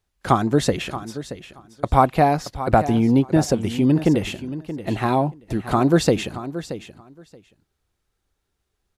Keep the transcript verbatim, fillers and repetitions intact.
Conversations, Conversations, a podcast, a podcast about the uniqueness about of the human condition, human condition and how, through conversation, conversation, conversation,